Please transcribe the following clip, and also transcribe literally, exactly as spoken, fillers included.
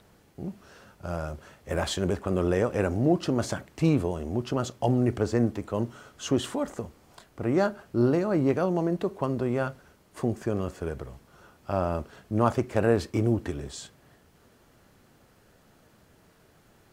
Uh, era así una vez cuando Leo era mucho más activo y mucho más omnipresente con su esfuerzo. Pero ya Leo ha llegado el momento cuando ya funciona el cerebro. Uh, no hace carreras inútiles.